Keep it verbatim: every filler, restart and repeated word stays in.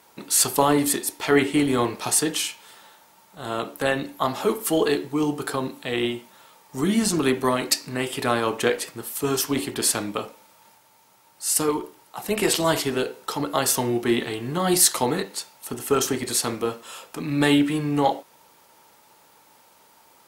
survives its perihelion passage, uh, then I'm hopeful it will become a reasonably bright naked eye object in the first week of December. So I think it's likely that Comet Ison will be a nice comet for the first week of December, but maybe not